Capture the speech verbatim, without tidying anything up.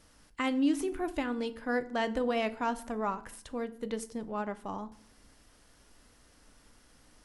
And musing profoundly, Kurt led the way across the rocks towards the distant waterfall.